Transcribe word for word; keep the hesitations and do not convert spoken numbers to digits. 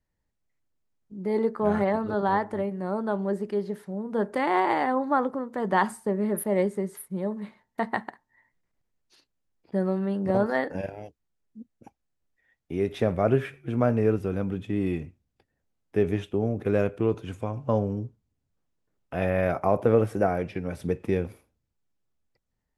Dele Ah, com correndo lá, certeza. treinando, a música de fundo. Até Um Maluco no Pedaço teve referência a esse filme. Se eu não me engano, Nossa, é. é. E tinha vários filmes maneiros. Eu lembro de ter visto um que ele era piloto de Fórmula um. É, alta velocidade no S B T.